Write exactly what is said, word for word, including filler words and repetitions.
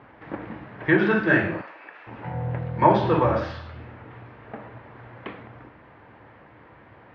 Here's the thing. Most of us